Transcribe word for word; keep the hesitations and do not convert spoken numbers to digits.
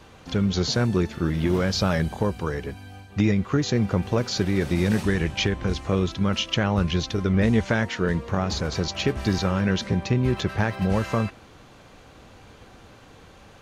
Systems assembly through U S I Incorporated. The increasing complexity of the integrated chip has posed much challenges to the manufacturing process as chip designers continue to pack more functions